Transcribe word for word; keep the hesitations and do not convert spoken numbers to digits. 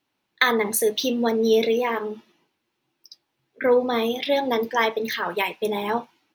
อ่านหนังสือพิมพ์วันนี้รึยัง รู้ไหมเรื่องนั้นกลายเป็นข่าวใหญ่ไปแล้ว